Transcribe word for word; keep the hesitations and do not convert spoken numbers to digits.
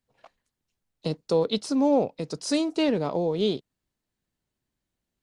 えっと、いつも、えっと、ツインテールが多い